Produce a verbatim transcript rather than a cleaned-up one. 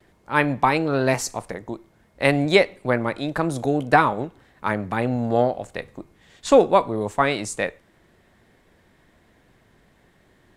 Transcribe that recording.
I'm buying less of that good. And yet, when my incomes go down, I'm buying more of that good. So what we will find is that